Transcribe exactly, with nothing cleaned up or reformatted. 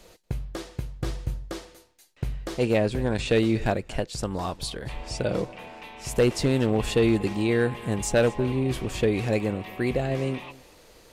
Hey guys, we're going to show you how to catch some lobster. So stay tuned and we'll show you the gear and setup we use. We'll show you how to get them free diving